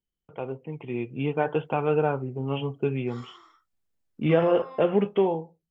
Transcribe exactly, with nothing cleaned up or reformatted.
estava sem querer. E a gata estava grávida, nós não sabíamos. E ela abortou.